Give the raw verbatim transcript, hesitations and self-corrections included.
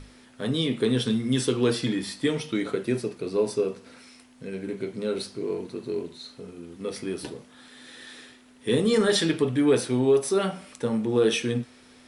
Они, конечно, не согласились с тем, что их отец отказался от великокняжеского вот этого вот наследства. И они начали подбивать своего отца. Там была еще